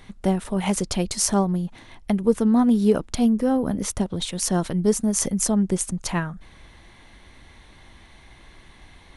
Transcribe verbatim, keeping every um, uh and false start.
Therefore hesitate to sell me, and with the money you obtain go and establish yourself in business in some distant town.